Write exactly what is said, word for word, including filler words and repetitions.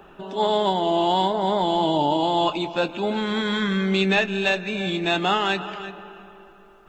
طائفة من الذين معك